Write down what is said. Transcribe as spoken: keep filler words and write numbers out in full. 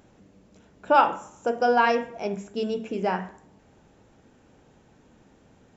Crocs Circles Life and Skinny Pizza